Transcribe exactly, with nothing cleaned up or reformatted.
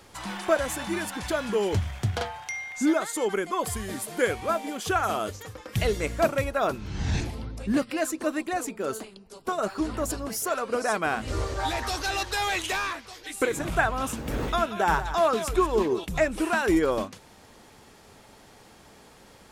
Para seguir escuchando La Sobredosis de Radio Shack. El mejor reggaetón. Los clásicos de clásicos. Todos juntos en un solo programa. ¡Le toca a los de verdad! Presentamos Onda Old School en tu radio.